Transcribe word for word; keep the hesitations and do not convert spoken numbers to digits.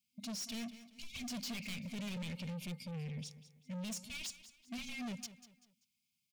To start, you need to check out video marketing for creators. In this course, we learn the